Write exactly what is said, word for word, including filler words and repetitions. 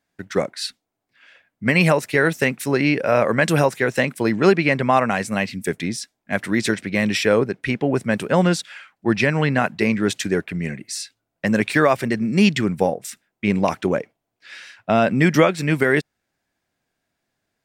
drugs. Many healthcare, thankfully, uh, or mental health care, thankfully, really began to modernize in the nineteen fifties after research began to show that people with mental illness were generally not dangerous to their communities, and that a cure often didn't need to involve being locked away. Uh, new drugs and new various